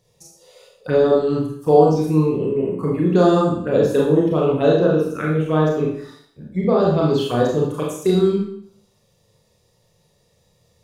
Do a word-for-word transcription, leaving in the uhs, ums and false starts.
Ähm, vor uns ist 'n 'n Computer, da ist der Monitor an 'nem Halter, das ist angeschweißt und überall haben wir's schweißen und trotzdem